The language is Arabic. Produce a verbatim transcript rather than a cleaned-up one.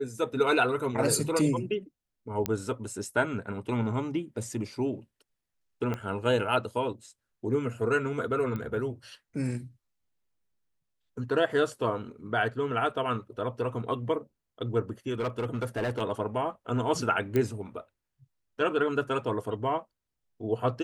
بالظبط، اللي هو قال لي على رقم على جهاز، قلت له انا ستين. همضي. ما هو بالظبط، بس استنى، انا قلت لهم انا همضي بس بشروط. قلت لهم احنا هنغير العقد خالص، ولهم الحريه ان هم يقبلوا ولا ما يقبلوش. امم. قمت رايح يا اسطى باعت لهم العقد، طبعا طلبت رقم اكبر، اكبر بكتير، ضربت الرقم ده في ثلاثه ولا في اربعه، انا قاصد اعجزهم بقى. ضربت الرقم ده في ثلاثه ولا في اربعه، وحطيت